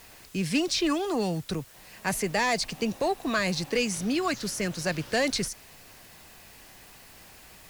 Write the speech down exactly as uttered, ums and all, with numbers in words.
e vinte e um no outro. A cidade, que tem pouco mais de três mil e oitocentos habitantes,